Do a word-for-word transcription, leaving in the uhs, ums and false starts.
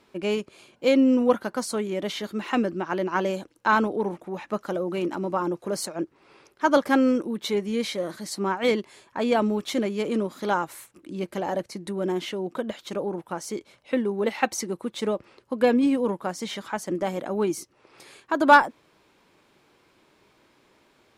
in warka ka soo yeeray Sheekh Maxamed Macalin Cali aanu ururku waxba kala ogeyn amaba aanu kula socon. hadalkan uu jeediyay Sheekh Ismaaciil ayaa muujinaya inuu khilaaf iyo kala aragti duwanaansho uu ka dhex jiro ururkaasi xilli uu wali xabsiga ku jiro hogaamiyihii ururkaasi Sheekh Xasan Daahir Aweys. haddaba